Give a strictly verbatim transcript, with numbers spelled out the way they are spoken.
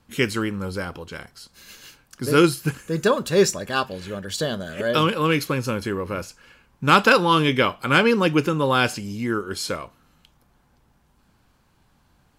kids are eating those Apple Jacks. Because those they don't taste like apples. You understand that, right? Let me, let me explain something to you real fast. Not that long ago, and I mean like within the last year or so,